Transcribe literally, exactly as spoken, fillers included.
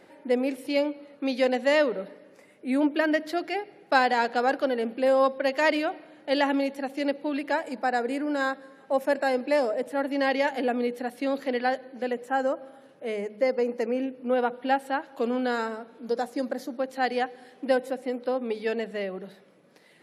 de mil cien millones de euros y un plan de choque para acabar con el empleo precario en las administraciones públicas y para abrir una oferta de empleo extraordinaria en la Administración General del Estado eh, de veinte mil nuevas plazas con una dotación presupuestaria de ochocientos millones de euros.